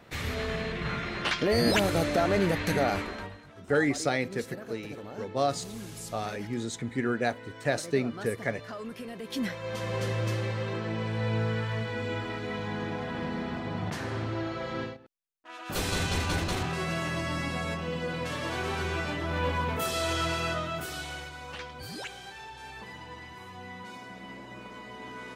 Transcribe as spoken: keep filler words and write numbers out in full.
Very scientifically robust, uh, uses computer adaptive testing to kind of